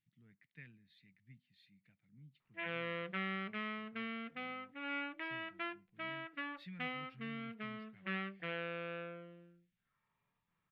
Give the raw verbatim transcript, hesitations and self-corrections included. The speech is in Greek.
τίτλο «Εκτέλεση, εκδίκηση, καθαρμή κυκλοφορία». Σήμερα θα φιλοξενούμε